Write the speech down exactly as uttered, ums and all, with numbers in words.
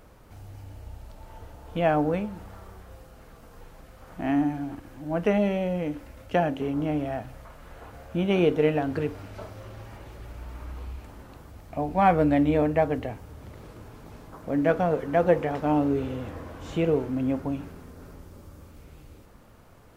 Yeah, we. Uh, what a chat in here. He did a drill and grip. Oh, why when a neo dagata? When dagata, we zero when you point.